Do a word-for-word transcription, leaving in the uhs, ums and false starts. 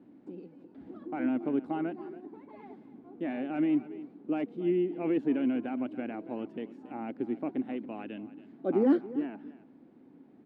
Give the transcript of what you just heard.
I don't know, probably climate. Yeah, I mean, like, you obviously don't know that much about our politics, because uh, we fucking hate Biden. Oh, do you? Uh, yeah.